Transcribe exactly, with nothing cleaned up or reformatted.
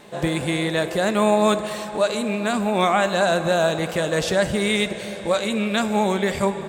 به لكنود وإنه على ذلك لشهيد وإنه لحب